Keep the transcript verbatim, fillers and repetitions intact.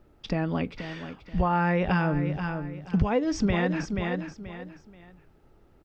understand like, like why um, um why this man why this man, why this man